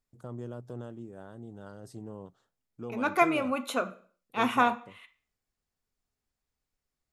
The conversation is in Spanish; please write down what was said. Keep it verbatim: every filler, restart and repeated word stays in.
cambia la tonalidad ni nada, sino lo Que no cambie mantenga. mucho. Ajá. Exacto.